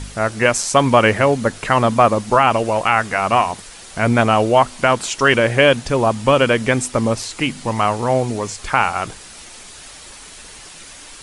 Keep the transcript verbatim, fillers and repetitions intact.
I guess somebody held the counter by the bridle while I got off, and then I walked out straight ahead till I butted against the mesquite where my roan was tied.